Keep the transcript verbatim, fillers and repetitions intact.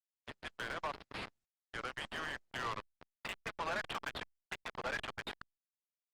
Tiplere basmış ya da video yüklüyorum. Teknik olarak çok açık. Teknik olarak çok açık.